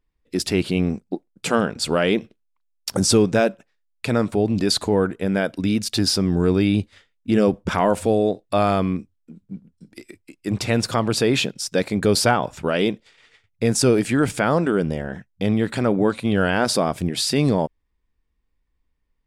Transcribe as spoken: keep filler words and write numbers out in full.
is taking turns, right? And so that can unfold in Discord, and that leads to some really, you know, powerful, um, intense conversations that can go south, right? And so if you're a founder in there and you're kind of working your ass off and you're seeing all